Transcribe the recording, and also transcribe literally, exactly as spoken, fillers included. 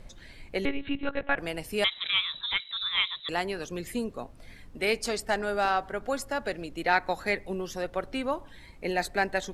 El edificio que permanecía en el año dos mil cinco. De hecho, esta nueva propuesta permitirá acoger un uso deportivo en las plantas superiores